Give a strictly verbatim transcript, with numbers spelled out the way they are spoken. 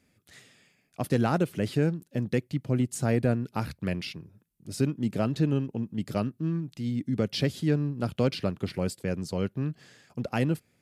Auf der Ladefläche entdeckt die Polizei dann acht Menschen. Das sind Migrantinnen und Migranten, die über Tschechien nach Deutschland geschleust werden sollten. Und eine